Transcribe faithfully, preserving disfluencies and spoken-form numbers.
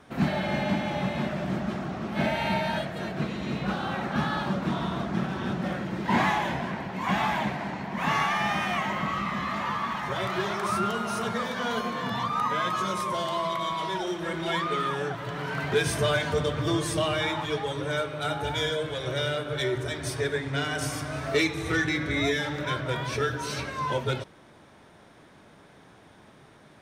Just uh, a little reminder, this time to the blue side, you will have, Ateneo will have a Thanksgiving Mass, eight thirty p m at the Church of the